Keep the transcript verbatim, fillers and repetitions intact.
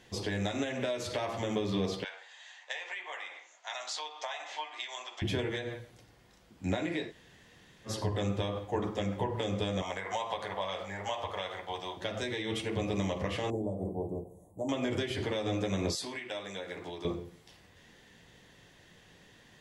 ಅಷ್ಟೇ, ನನ್ನ entire staff members ಅಷ್ಟೇ, everybody. And I am so thankful ಈ ಒಂದು ಪಿಕ್ಚರ್ಗೆ ನನಗೆ ಕೊಟ್ಟಂತ ಕೊಡ್ತ ಕೊಟ್ಟಂತ ನಮ್ಮ ನಿರ್ಮಾಪಕರ ನಿರ್ಮಾಪಕರಾಗಿರ್ಬೋದು, ಕತೆಗೆ ಯೋಚನೆ ಬಂದ ನಮ್ಮ ಪ್ರಶಾಂತ್ ಆಗಿರ್ಬೋದು, ನಮ್ಮ ನಿರ್ದೇಶಕರಾದಂತ ನನ್ನ ಸೂರಿ ಡಾರ್ಲಿಂಗ್ ಆಗಿರ್ಬೋದು,